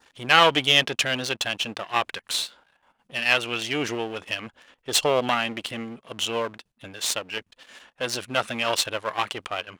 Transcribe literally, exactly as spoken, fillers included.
He now began to turn his attention to optics, and as was usual with him, his whole mind became absorbed in this subject, as if nothing else had ever occupied him.